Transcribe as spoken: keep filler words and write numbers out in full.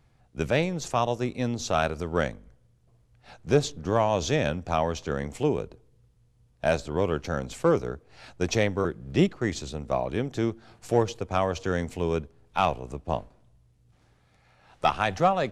The vanes follow the inside of the ring. This draws in power steering fluid. As the rotor turns further, the chamber decreases in volume to force the power steering fluid out of the pump. The hydraulic